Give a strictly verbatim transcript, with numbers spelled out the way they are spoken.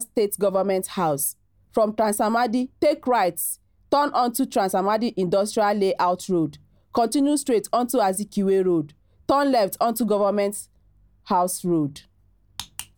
State Government House from Transamadi take right, turn onto Transamadi Industrial Layout Road, continue straight onto Azikiwe Road, turn left onto Government House Road.